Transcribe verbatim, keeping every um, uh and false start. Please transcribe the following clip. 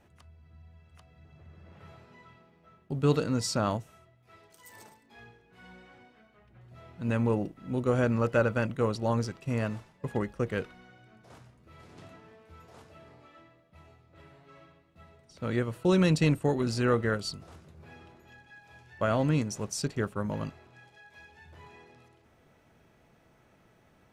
We'll build it in the south. And then we'll we'll go ahead and let that event go as long as it can before we click it. So you have a fully maintained fort with zero garrison. By all means, let's sit here for a moment.